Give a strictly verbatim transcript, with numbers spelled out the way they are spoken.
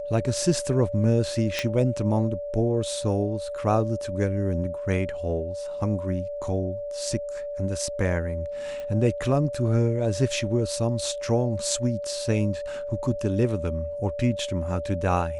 Like a sister of mercy, she went among the poor souls crowded together in the great halls, hungry, cold, sick and despairing, and they clung to her as if she were some strong, sweet saint who could deliver them or teach them how to die.